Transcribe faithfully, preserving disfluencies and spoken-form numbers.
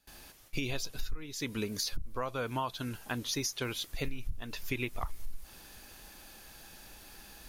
He has three siblings, brother Martin and sisters Penny and Philippa.